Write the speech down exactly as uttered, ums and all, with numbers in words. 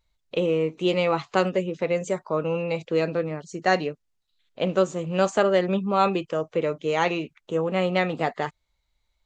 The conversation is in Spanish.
eh, tiene bastantes diferencias con un estudiante universitario. Entonces, no ser del mismo ámbito, pero que, hay, que una dinámica te